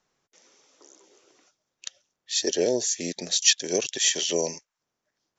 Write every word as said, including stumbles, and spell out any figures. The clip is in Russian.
сериал фитнес четвертый сезон